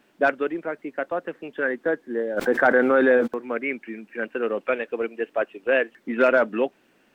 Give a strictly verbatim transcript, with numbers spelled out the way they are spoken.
dar dorim practic ca toate funcționalitățile pe care noi le urmărim prin finanțări europene, că vorbim de spații verzi, izolarea bloc,